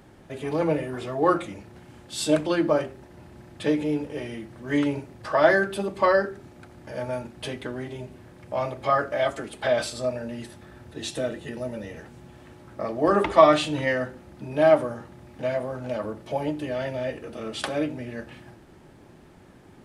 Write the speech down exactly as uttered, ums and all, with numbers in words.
The eliminators are working simply by taking a reading prior to the part and then take a reading on the part after it passes underneath the static eliminator. A word of caution here, never, never, never point the, ionite, the static meter